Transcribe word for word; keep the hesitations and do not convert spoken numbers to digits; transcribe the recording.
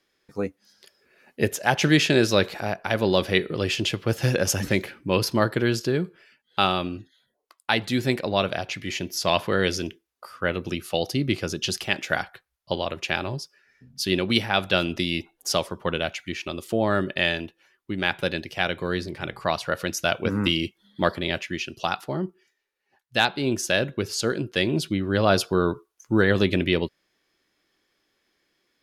It's attribution is like, I, I have a love-hate relationship with it, as I think most marketers do. Um, I do think a lot of attribution software is incredibly faulty because it just can't track a lot of channels. So, you know, we have done the self-reported attribution on the form, and we map that into categories and kind of cross-reference that with mm. the marketing attribution platform. That being said, with certain things, we realize we're rarely going to be able to